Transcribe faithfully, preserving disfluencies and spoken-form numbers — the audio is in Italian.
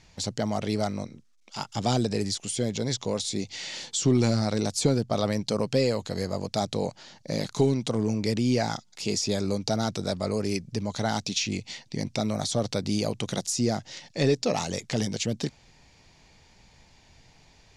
sappiamo arrivano a, a valle delle discussioni dei giorni scorsi sulla relazione del Parlamento europeo che aveva votato eh, contro l'Ungheria, che si è allontanata dai valori democratici diventando una sorta di autocrazia elettorale. Calenda ci mette